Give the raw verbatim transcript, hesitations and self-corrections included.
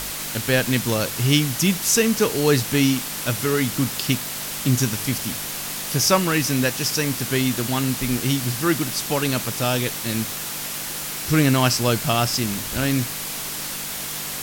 about Nibbler, he did seem to always be a very good kick into the fifty. For some reason, that just seemed to be the one thing. He was very good at spotting up a target and putting a nice low pass in. I mean,